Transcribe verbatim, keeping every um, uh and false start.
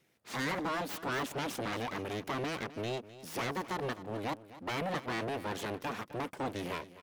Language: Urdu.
فائر بال اسکواش نے شمالی امریکہ میں اپنی زیادہ تر مقبولیت بین الاقوامی ورژن کے حق میں کھو دی ہے۔